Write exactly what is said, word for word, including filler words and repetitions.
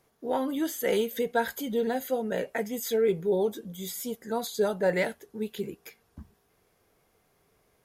Wang Youcai fait partie de l'Informal Advisory Board du site lanceur d'alerte WikiLeaks.